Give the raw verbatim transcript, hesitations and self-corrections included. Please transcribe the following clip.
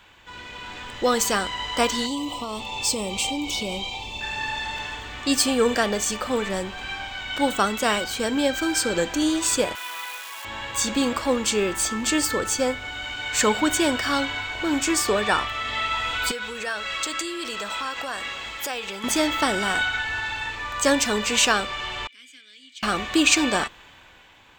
妄想代替樱花渲染春天。一群勇敢的疾控人布防在全面封锁的第一线，疾病控制情之所牵，守护健康梦之所扰，绝不让这地狱里的花冠在人间泛滥。江城之上打响了一场必胜的